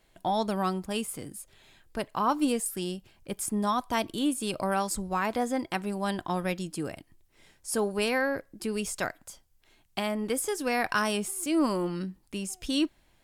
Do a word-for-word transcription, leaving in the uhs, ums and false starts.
all the wrong places. But obviously, it's not that easy, or else why doesn't everyone already do it? So where do we start? And this is where I assume these people